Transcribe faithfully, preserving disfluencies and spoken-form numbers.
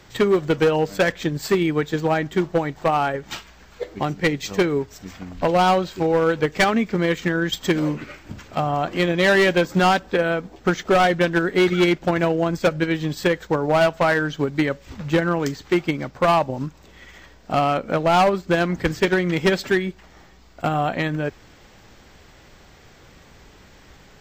two of the bill, section C, which is line two point five on page two, allows for the county commissioners to, uh, in an area that's not uh, prescribed under eighty-eight point oh one subdivision six, where wildfires would be, a, generally speaking, a problem, uh, allows them, considering the history uh, and the